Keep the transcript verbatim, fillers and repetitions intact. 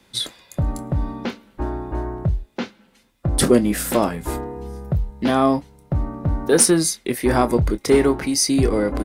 twenty-five. Now, this is if you have a potato P C or a